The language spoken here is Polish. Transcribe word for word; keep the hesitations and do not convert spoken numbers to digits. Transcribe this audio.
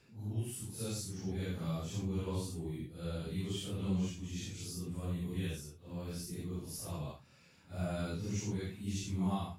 Głód sukcesu człowieka, ciągły rozwój, e, jego świadomość budzi się przez zdobywanie jego wiedzy. To jest jego podstawa. E, ten człowiek, jeśli ma